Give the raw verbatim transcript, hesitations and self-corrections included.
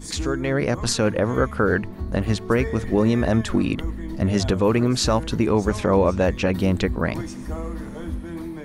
extraordinary episode ever occurred than his break with William M. Tweed and his devoting himself to the overthrow of that gigantic ring.